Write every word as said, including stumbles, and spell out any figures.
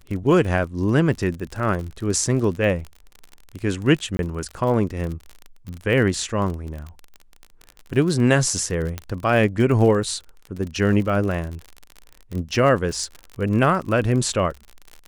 He would have limited the time to a single day, because Richmond was calling to him very strongly now. But it was necessary to buy a good horse for the journey by land, and Jarvis would not let him start